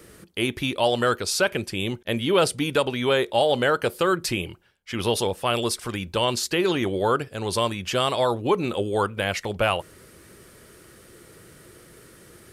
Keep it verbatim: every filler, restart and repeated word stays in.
A P All-America Second Team, and U S B W A All-America Third Team. She was also a finalist for the Dawn Staley Award and was on the John R. Wooden Award national ballot.